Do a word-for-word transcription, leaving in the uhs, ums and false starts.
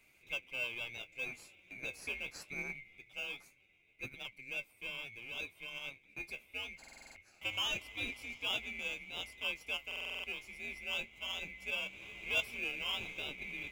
Cut uh, around that place. That center spoon, the clothes. Looking up the left side, the right side. It's a front. The high speed she's driving the not supposed stuff. She's using like time to wrestle along back into the